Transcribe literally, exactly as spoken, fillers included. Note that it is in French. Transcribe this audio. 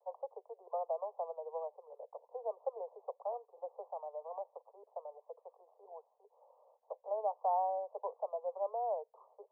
Fait que ça, c'était des bandes annonces avant d'aller voir un film le matin. Tu sais, j'aime ça me laisser surprendre, puis là, ça, ça m'avait vraiment surpris, puis ça m'avait fait réfléchir aussi sur plein d'affaires. C'est bon, ça m'avait vraiment euh, touché.